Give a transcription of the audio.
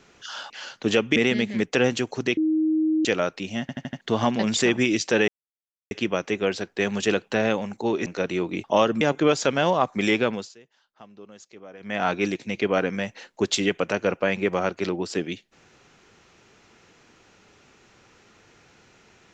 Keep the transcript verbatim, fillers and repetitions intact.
तो जब भी मेरे एक मित्र हैं जो खुद एक चलाती हैं, तो हम अच्छा। उनसे भी इस तरह की बातें कर सकते हैं। मुझे लगता है उनको जानकारी होगी। और भी आपके पास समय हो, आप मिलिएगा मुझसे, हम दोनों इसके बारे में आगे लिखने के बारे में कुछ चीजें पता कर पाएंगे बाहर के लोगों से भी।